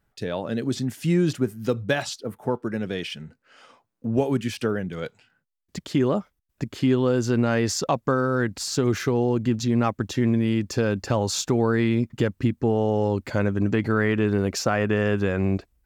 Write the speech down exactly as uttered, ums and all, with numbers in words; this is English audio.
cocktail and it was infused with the best of corporate innovation, what would you stir into it? Tequila. Tequila is a nice upper. It's social. It gives you an opportunity to tell a story, get people kind of invigorated and excited. And